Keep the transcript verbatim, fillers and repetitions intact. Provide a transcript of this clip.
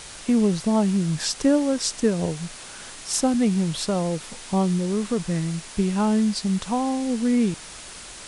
He was lying still as still, sunning himself on the riverbank behind some tall reeds.